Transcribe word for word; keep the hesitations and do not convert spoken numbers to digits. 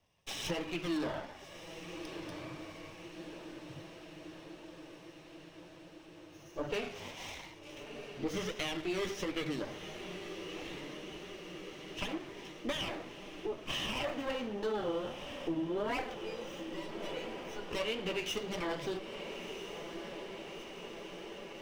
Circuit law. Okay, this is Ampere's circuit law. Fine. Now, how do I know what is current direction can also